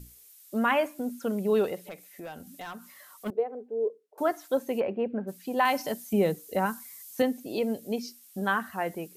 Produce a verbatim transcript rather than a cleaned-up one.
meistens zu einem Jojo-Effekt führen. Ja? Und während du kurzfristige Ergebnisse viel leicht erzielst, ja, sind sie eben nicht nachhaltig